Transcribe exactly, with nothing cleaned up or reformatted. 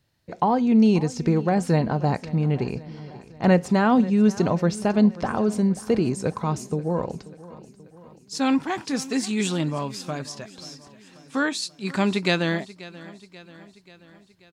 All you need is to be a resident of that community, and it's now used in over seven thousand cities across the world. So in practice, this usually involves five steps. First, you come together